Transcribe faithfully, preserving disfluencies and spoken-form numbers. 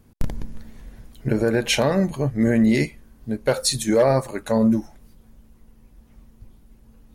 Le valet de chambre, Meunier, ne partit du Havre qu'en août.